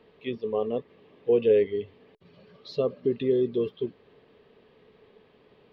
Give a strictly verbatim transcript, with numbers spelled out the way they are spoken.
की जमानत हो जाएगी। सब पीटीआई दोस्तों